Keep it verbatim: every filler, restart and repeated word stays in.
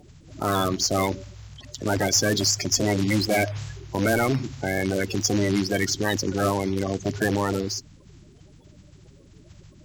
Um, so, like I said, just continue to use that momentum and uh, continue to use that experience and grow and, you know, hopefully create more of those.